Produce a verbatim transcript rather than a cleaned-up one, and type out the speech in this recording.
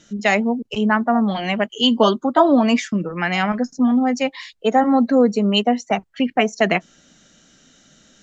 যাই হোক, এই নামটা আমার মনে নেই, বাট এই গল্পটাও অনেক সুন্দর। মানে আমার কাছে মনে হয় যে এটার মধ্যে ওই যে মেয়েটার স্যাক্রিফাইসটা দেখ